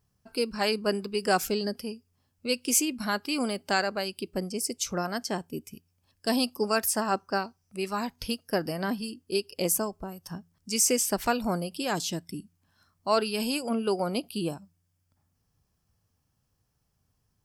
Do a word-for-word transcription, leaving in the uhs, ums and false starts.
کے بھائی بند بھی غافل نہ تھے۔ وہ کسی بھانتی انہیں تارا بائی کے پنجے سے چھڑانا چاہتی تھی۔ کہیں کنور صاحب کا وواہ ٹھیک کر دینا ہی ایک ایسا اپائے تھا جس سے سفل ہونے کی آشا تھی، اور یہی ان لوگوں نے کیا۔